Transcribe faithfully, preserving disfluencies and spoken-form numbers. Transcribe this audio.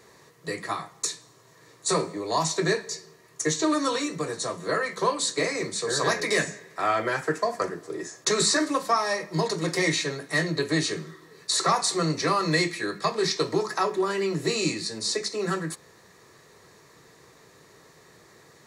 Descartes. So, you lost a bit. You're still in the lead, but it's a very close game, so sure select is. again. Uh, math for twelve hundred, please. To simplify multiplication and division, Scotsman John Napier published a book outlining these in sixteen hundred...